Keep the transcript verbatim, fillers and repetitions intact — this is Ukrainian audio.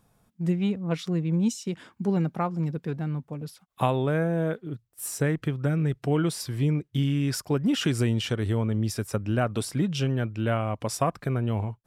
Дві важливі місії були направлені до Південного полюсу. Але цей Південний полюс, він і складніший за інші регіони місяця для дослідження, для посадки на нього?